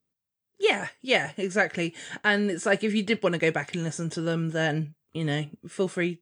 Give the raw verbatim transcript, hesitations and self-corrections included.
Yeah, yeah, exactly. And it's like, if you did want to go back and listen to them, then, you know, feel free